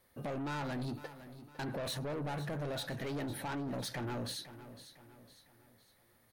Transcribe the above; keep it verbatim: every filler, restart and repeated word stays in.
palmar a la nit, en qualsevol barca de les que treien fang dels canals.